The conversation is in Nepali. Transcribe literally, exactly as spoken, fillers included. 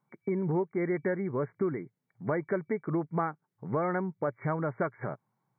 इन्भोकेरेटरी वस्तुले वैकल्पिक रूपमा वर्णम पछ्याउन सक्छ।